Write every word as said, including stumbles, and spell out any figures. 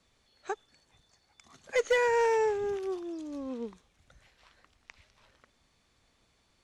Hop. Aduh.